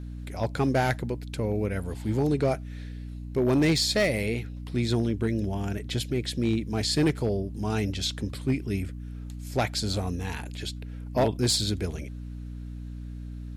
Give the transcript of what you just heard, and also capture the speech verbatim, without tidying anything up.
I'll come back about the toe, whatever. If we've only got, but when they say, please only bring one, it just makes me, my cynical mind just completely flexes on that. Just, oh, well, this is a billing.